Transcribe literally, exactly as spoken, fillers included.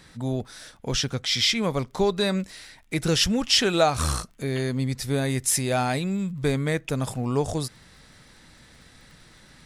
עושק הקשישים, אבל קודם, התרשמות שלך ממתווה היציאה, האם באמת אנחנו לא חוזרים?